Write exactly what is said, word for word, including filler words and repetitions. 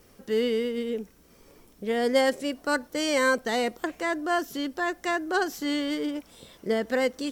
Je le fis porter en terre par quatre bossus, par quatre bossus. Le prêtre qui